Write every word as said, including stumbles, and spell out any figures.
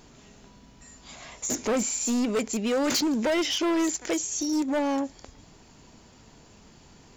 спасибо тебе очень большое спасибо